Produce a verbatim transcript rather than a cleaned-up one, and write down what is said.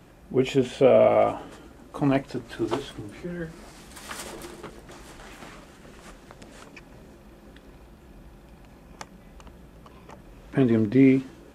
which is uh, connected to this computer. Pentium D